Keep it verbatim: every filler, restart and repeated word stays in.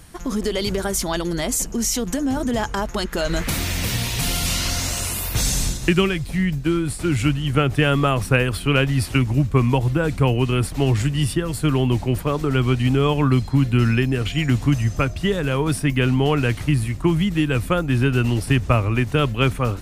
rue de la Libération à Longness ou sur demeure de la a point com. Et dans l'actu de ce jeudi vingt et un mars, à Aire-sur-la-Lys, le groupe Mordac en redressement judiciaire selon nos confrères de La Voix du Nord. Le coût de l'énergie, le coût du papier à la hausse également, la crise du Covid et la fin des aides annoncées par l'État. Bref, un